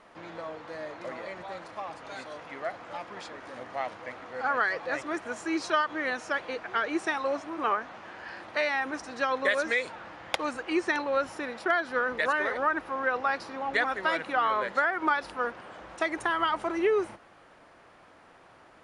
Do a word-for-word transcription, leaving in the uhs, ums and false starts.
me know that you oh, know yeah. anything's possible. So you're right. I appreciate that. No problem. Thank you very All much. All right, that's Mister C. Sharp here in uh, East Saint Louis, Illinois, and Mister Joe Lewis. That's me. Who is the East Saint Louis City Treasurer, running, running for re-election. We want to thank you all very much for taking time out for the youth.